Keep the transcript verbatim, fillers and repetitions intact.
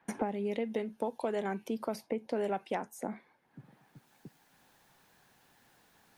Trasparire ben poco dell'antico aspetto della piazza.